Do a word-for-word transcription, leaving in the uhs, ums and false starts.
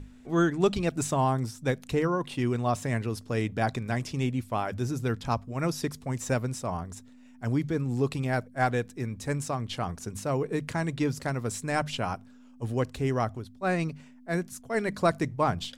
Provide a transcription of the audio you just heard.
We're looking at the songs that K R O Q in Los Angeles played back in nineteen eighty-five. This is their top one oh six point seven songs, and we've been looking at, at it in ten-song chunks. And so it kind of gives kind of a snapshot of what K-Rock was playing, and it's quite an eclectic bunch.